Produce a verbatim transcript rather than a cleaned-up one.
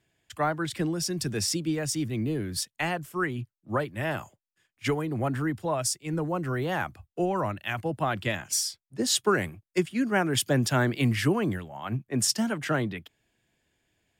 Subscribers can listen to the C B S Evening News ad-free right now. Join Wondery Plus in the Wondery app or on Apple Podcasts. This spring, if you'd rather spend time enjoying your lawn instead of trying to